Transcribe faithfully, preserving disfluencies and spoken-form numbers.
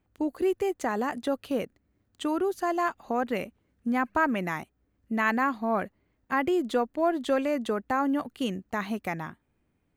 ᱯᱩᱠᱷᱨᱤ ᱛᱮ ᱪᱟᱞᱟᱜ ᱡᱚᱠᱷᱮᱫ ᱪᱳᱨᱩ ᱥᱟᱞᱟᱜ ᱦᱚᱨ ᱨᱮ ᱧᱟᱯᱟᱢ ᱮᱱᱟᱭ ᱾ ᱱᱟᱱᱟ ᱦᱚᱲ ᱟᱹᱰᱤ ᱡᱚᱯᱚᱨ ᱡᱚᱞᱮ ᱡᱚᱴᱟᱣ ᱧᱚᱜ ᱠᱤᱱ ᱛᱟᱦᱮᱸ ᱠᱟᱱᱟ ᱾